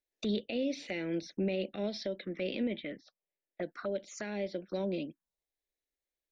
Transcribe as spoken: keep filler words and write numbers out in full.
The A sounds may also convey images, the poet's sighs of longing.